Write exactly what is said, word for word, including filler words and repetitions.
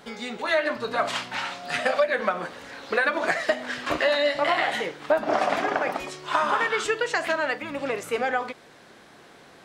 Ingine. Wewe ni mtoto wako. Wewe ni mama. Mnanabuka. Eh, baba basi. Baba. Mbona nishutusha sana na vile niko nilisema leo.